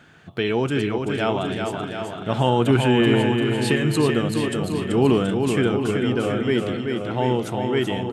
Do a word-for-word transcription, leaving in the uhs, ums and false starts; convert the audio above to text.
北欧这几个国家玩，然后就是先坐的那种游轮去了隔壁的瑞典，然后从瑞典